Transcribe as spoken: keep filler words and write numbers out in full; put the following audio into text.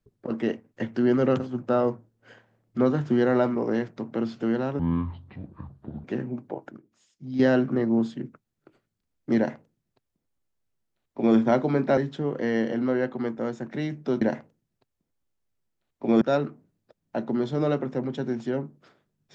porque estoy viendo los resultados. No te estuviera hablando de esto, pero si te voy a hablar de esto, es porque es un potencial negocio. Mira, como te estaba comentando, dicho, eh, él me había comentado esa cripto. Mira, como tal, al comienzo no le presté mucha atención.